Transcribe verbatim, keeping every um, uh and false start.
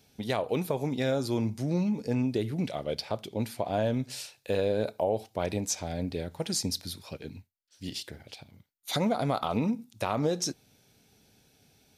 Ja, und warum ihr so einen Boom in der Jugendarbeit habt und vor allem äh, auch bei den Zahlen der GottesdienstbesucherInnen, wie ich gehört habe. Fangen wir einmal an damit,